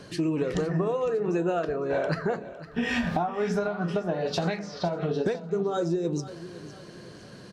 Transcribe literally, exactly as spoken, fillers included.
शुरू हो जाता है, बहुत ही मजेदार है वो यार। हाँ वो इस तरह मतलब है, अचानक स्टार्ट हो जाता है एकदम। आज